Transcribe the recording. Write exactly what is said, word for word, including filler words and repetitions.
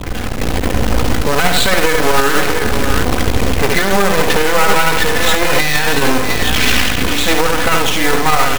When I say that word, if you're willing to, I'd like to see a hand and see what comes to your mind.